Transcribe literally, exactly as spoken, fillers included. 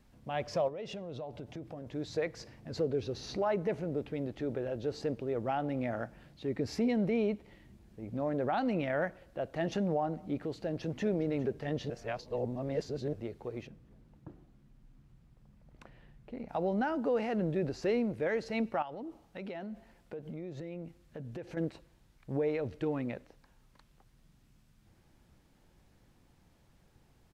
My acceleration resulted two point two six, and so there's a slight difference between the two, but that's just simply a rounding error. So you can see indeed, ignoring the rounding error, that tension one equals tension two, meaning the tension is the equation. Okay, I will now go ahead and do the same, very same problem again, but using a different way of doing it.